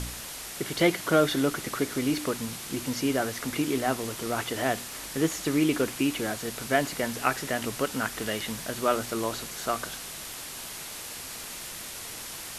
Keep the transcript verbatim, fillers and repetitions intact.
If you take a closer look at the quick release button, you can see that it's completely level with the ratchet head. Now this is a really good feature as it prevents against accidental button activation as well as the loss of the socket.